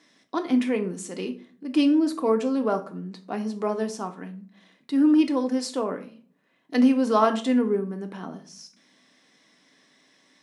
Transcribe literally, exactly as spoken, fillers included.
On entering the city, the king was cordially welcomed by his brother sovereign, to whom he told his story, and he was lodged in a room in the palace.